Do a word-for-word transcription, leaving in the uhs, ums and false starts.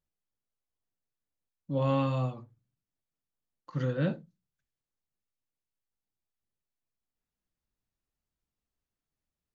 와, 그래?